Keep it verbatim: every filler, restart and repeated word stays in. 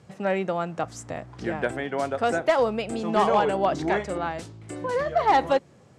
Definitely don't want dubstep. You yeah. definitely don't want dubstep? Because that will make me so not want to watch Guide to Life. Whatever happened?